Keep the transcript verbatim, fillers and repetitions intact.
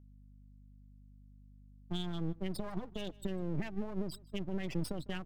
Um, and so I hope to, to have more of this information sussed out